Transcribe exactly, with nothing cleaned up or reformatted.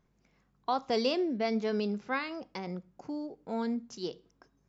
Arthur Lim Benjamin Frank and Khoo Oon Teik